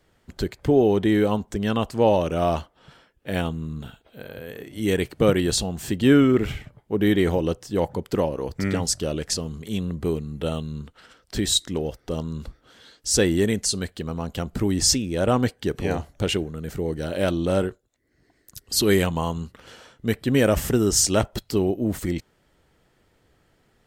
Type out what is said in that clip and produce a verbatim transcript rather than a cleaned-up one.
tyckt på, och det är ju antingen att vara en eh, Erik Börjesson-figur, och det är ju det hållet Jakob drar åt, mm. ganska liksom inbunden, tystlåten, säger inte så mycket men man kan projicera mycket på ja. personen i fråga, eller så är man mycket mera frisläppt och ofiltrerad